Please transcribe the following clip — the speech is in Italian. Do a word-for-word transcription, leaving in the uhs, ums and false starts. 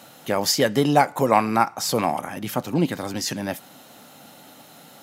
ossia della colonna sonora. È di fatto l'unica trasmissione N F